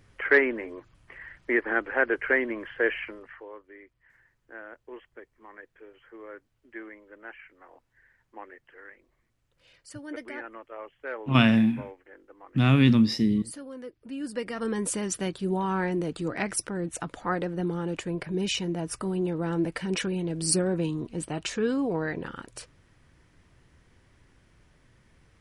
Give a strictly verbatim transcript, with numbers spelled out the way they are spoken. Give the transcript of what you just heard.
training. We have had, had a training session for the uh, Uzbek monitors who are doing the national monitoring. So when but the go- we are not ourselves ouais. involved in the monitoring. Ah oui, donc c'est... So when the, the Uzbek government says that you are and that your experts are part of the monitoring commission that's going around the country and observing, is that true or not?